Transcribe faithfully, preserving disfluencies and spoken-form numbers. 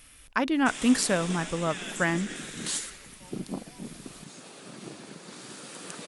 I do not think so, my beloved friend.